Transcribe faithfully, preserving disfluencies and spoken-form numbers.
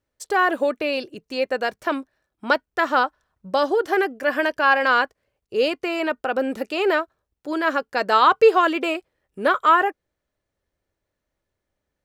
Star hotel इत्येतदर्थं मत्तः बहुधनग्रहणकारणात् एतेन प्रबन्धकेन पुनः कदापि हालिडे न आरक्षितम्।